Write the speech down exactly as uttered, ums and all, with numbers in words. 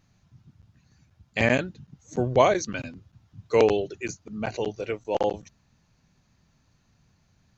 And, for wise men, gold is the metal that evolved.